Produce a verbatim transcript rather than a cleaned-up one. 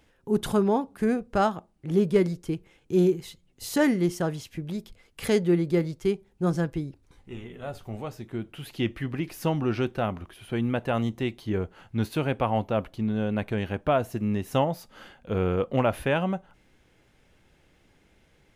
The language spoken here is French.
autrement que par l'égalité. Et seuls les services publics créent de l'égalité dans un pays. Et là, ce qu'on voit, c'est que tout ce qui est public semble jetable, que ce soit une maternité qui euh, ne serait pas rentable, qui ne, n'accueillerait pas assez de naissances, euh, on la ferme.